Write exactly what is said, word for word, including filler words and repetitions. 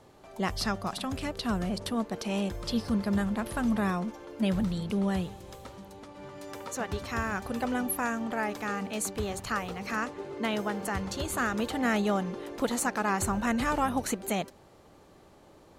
และชาวเกาะช่องแคบ Torres ทั่วประเทศที่คุณกำลังรับฟังเราในวันนี้ด้วยสวัสดีค่ะคุณกำลังฟังรายการ เอส บี เอส ไทยนะคะในวันจันทร์ที่สามมิถุนายนพุทธศักราชสองพันห้าร้อยหกสิบเจ็ด